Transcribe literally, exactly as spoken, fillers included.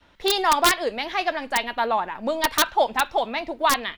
พี่น้องบ้านอื่นแม่งให้กำลังใจกันตลอดอ่ะมึงอะทับถมทับถมแม่งทุกวันอ่ะ